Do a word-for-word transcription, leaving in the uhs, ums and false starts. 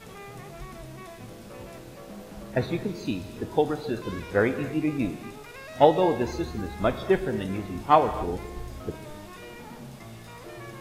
As you can see, the Cobra system is very easy to use. Although this system is much different than using power tools,